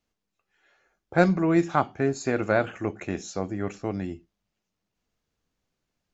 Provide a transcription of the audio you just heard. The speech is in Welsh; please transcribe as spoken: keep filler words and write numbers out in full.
Pen-blwydd hapus i'r ferch lwcus oddi wrthon ni.